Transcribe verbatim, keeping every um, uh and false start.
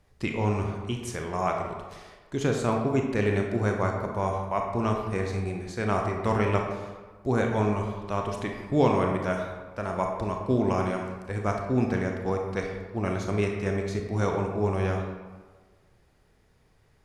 on itse laatinut. Kyseessä on kuvitteellinen puhe vaikkapa vappuna Helsingin Senaatin torilla. Puhe on taatusti huonoin, mitä tänä vappuna kuullaan, ja te hyvät kuuntelijat voitte kuunnellessa miettiä, miksi puhe on huono ja